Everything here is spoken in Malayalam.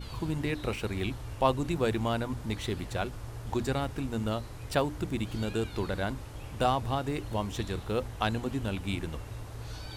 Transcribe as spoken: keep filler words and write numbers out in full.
നെഹ്റുവിൻ്റെ ട്രഷറിയിൽ പകുതി വരുമാനം നിക്ഷേപിച്ചാൽ ഗുജറാത്തിൽ നിന്ന് ചൗത്ത് പിരിക്കുന്നത് തുടരാൻ ദാഭാദെ വംശജർക്ക് അനുമതി നൽകിയിരുന്നു.